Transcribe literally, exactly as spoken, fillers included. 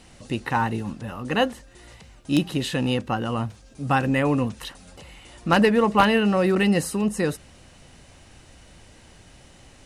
Pikarijum Beograd i kiša nije padala, bar ne unutra. Mada je bilo planirano jurenje sunca i